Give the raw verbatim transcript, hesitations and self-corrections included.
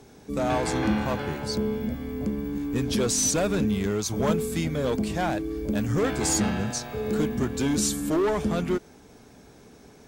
thousand puppies. In just seven years, one female cat and her descendants could produce four hundred